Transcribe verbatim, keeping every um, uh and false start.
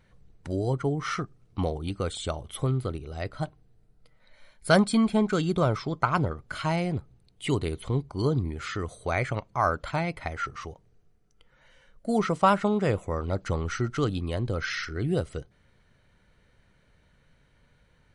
亳州市某一个小村子里来看。咱今天这一段书打哪儿开呢？就得从葛女士怀上二胎开始说。故事发生这会儿呢，正是这一年的十月份。